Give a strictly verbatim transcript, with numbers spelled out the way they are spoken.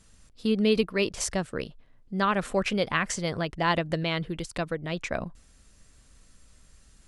He had made a great discovery, not a fortunate accident like that of the man who discovered nitro.